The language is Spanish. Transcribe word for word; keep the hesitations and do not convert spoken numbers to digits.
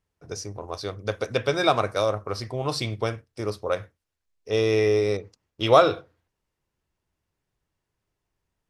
Desinformación. Dep- depende de la marcadora, pero sí como unos cincuenta tiros por ahí. Eh, igual,